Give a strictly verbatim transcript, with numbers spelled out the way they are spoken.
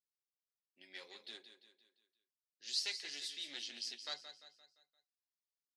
Numéro deux. Je sais que je suis, mais je ne sais pas